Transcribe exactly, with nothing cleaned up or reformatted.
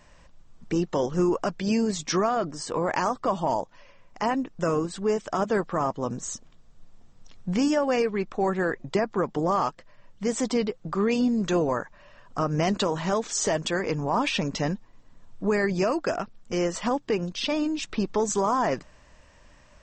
people who abuse drugs or alcohol, and those with other problems. V O A reporter Deborah Block visited Green Door, a mental health center in Washington, where yoga is helping change people's lives.